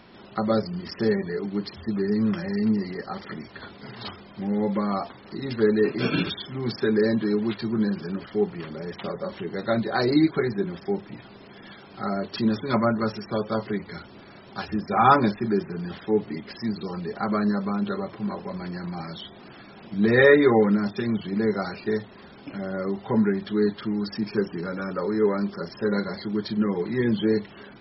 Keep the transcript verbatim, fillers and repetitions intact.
abazimisele ukuthi sibe ingxenye yeAfrika ngoba ivele isiluse lento yokuthi kunezenophobia la eSouth Africa kanti ayikho izenophobia. Ah thina singabantu base South Africa asizange sibe xenophobic sizonde abanye abantu abaphuma kwamanye amazwe. Le yona sengizwile kahle uh, ucomrade wethu Sihle Zikalala uye wangichasisela kahle ukuthi no yenziwe